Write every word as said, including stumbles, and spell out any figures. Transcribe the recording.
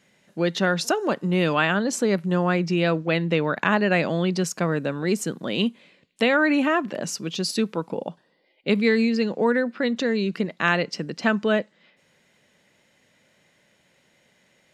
which are somewhat new. I honestly have no idea when they were added. I only discovered them recently. They already have this, which is super cool. If you're using Order Printer, you can add it to the template.